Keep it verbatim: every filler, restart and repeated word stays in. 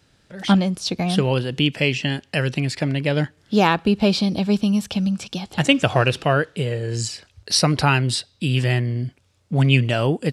on Instagram. So what was it? Be patient. Everything is coming together. Yeah. Be patient. Everything is coming together. I think the hardest part is sometimes even when you know it's